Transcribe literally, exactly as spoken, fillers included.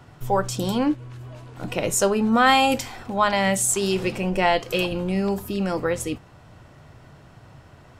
fourteen. Okay, so we might want to see if we can get a new female grizzly.